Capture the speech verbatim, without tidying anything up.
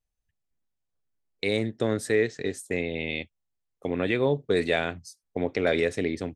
Entonces, este, como no llegó, pues ya como que la vida se le hizo un